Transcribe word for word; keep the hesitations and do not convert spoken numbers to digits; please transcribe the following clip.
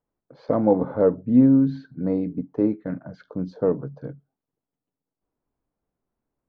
Some of her views may be taken as conservative.